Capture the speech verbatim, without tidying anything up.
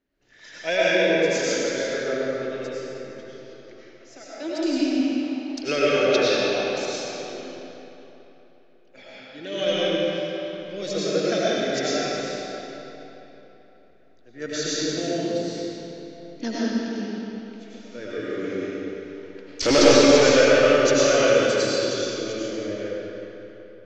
A ja nie wiem, Sorry, don't you mean? Look, you know, I'm always on the lookout for talent. Have you ever seen performance? No. Favorite movie?